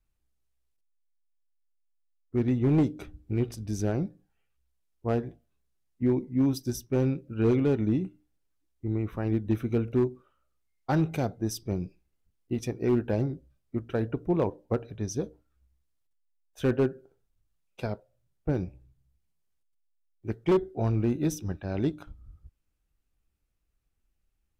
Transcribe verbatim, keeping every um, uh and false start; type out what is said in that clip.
very unique in its design. While you use this pen regularly, you may find it difficult to uncap this pen each and every time you try to pull out, but it is a threaded cap pen. The clip only is metallic.